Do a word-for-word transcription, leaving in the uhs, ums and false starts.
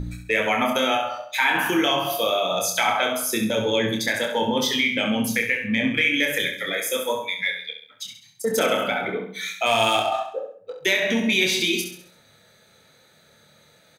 They are one of the handful of uh, startups in the world which has a commercially demonstrated membrane-less electrolyzer for green hydrogen production. So it's out of Bangalore. Uh, there are two PhDs.